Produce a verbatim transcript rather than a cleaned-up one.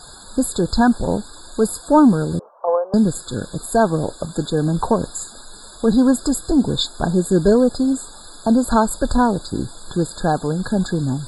Mister Temple was formerly a minister at several of the German courts, where he was distinguished by his abilities and his hospitality to his traveling countrymen.